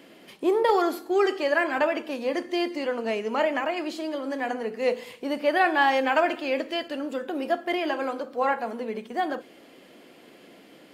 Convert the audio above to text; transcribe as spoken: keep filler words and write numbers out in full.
இந்த ஒரு ஸ்கூலுக்கு எதிராக நடவடிக்கை எடுத்தே தீரணுங்க. இது மாதிரி நிறைய விஷயங்கள் வந்து நடந்திருக்கு, இதுக்கு எதிராக நடவடிக்கை எடுத்தே தீரணும்னு சொல்லிட்டு மிகப்பெரிய லெவல்ல வந்து போராட்டம் வந்து வெடிக்குது. அந்த